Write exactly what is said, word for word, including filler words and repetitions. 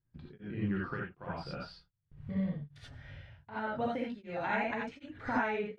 in your creative process? Mm. Uh, well, thank you. I, I take pride